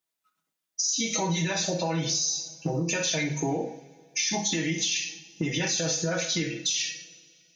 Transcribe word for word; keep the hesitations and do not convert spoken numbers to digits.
Six candidats sont en lice, dont Loukachenko, Choukievitch et Vyacheslav Kievitch.